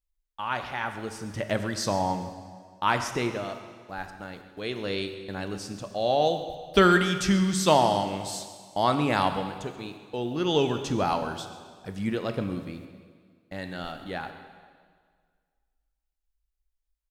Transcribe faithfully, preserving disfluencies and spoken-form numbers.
I have listened to every song. I stayed up last night way late, and I listened to all thirty-two songs on the album. It took me a little over two hours. I viewed it like a movie. And, uh, yeah.